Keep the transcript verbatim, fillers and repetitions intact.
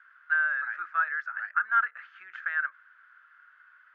and right. Foo Fighters. I, right. I'm not a huge fan of...